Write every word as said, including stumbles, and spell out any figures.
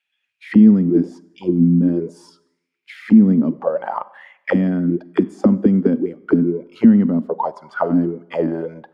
feeling this immense feeling of burnout. And it's something that we've been hearing about for quite some time. And